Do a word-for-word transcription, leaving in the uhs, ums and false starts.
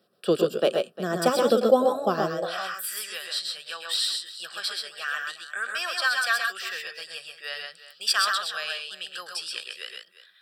做准备。那家族的光环和资源是谁优势，也会是谁压力。而没有这样家族血缘的演员，你想要成为一名歌舞伎演员，